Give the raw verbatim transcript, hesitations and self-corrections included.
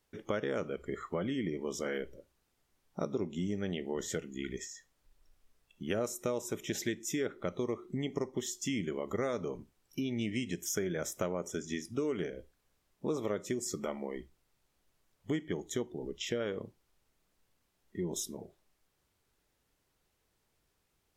порядок и хвалили его за это, а другие на него сердились. Я остался в числе тех, которых не пропустили в ограду и, не видя цели оставаться здесь долее, возвратился домой, выпил теплого чаю и уснул.